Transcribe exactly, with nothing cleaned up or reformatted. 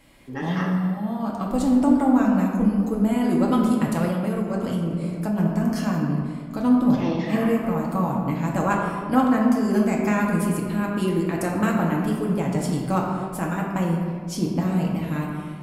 นะคะอ๋อเพราะฉะนั้นต้องระวังนะคุณคุณแม่หรือว่าบางทีอาจจะยังไม่รู้ว่าตัวเองกำลังตั้งครรภ์ก็ต้องตรวจให้เรียบร้อยก่อนนะคะแต่ว่านอกนั้นคือตั้งแต่เก้าถึงสี่สิบห้าปีหรืออาจจะมากกว่านั้นที่คุณอยากจะฉีดก็สามารถไปฉีดได้นะคะ